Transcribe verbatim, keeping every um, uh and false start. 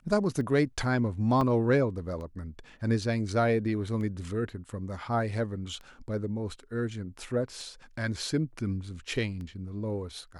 That was the great time of monorail development, and his anxiety was only diverted from the high heavens by the most urgent threats and symptoms of change in the lower sky.